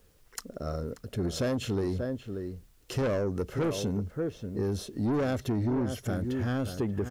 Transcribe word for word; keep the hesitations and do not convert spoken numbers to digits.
uh, to essentially, essentially kill the person, kill the person is you have to use fantastic